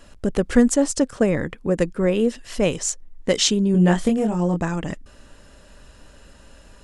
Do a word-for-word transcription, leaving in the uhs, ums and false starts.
but the princess declared with a grave face that she knew nothing at all about it.